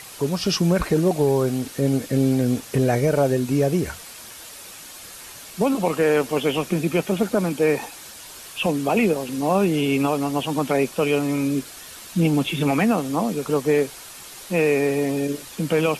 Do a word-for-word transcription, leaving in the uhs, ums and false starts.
¿Cómo se sumerge luego en, en, en, en la guerra del día a día? Bueno, porque pues esos principios perfectamente son válidos, ¿no? Y no, no, no son contradictorios ni, ni muchísimo menos, ¿no? Yo creo que eh, siempre los